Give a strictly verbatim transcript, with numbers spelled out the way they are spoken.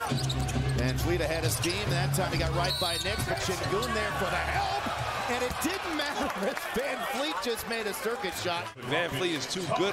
Van Vliet ahead of steam. That time he got right by Nick. But Sengun there for the help. And it didn't matter. Van Vliet just made a circuit shot. Van Vliet is too good.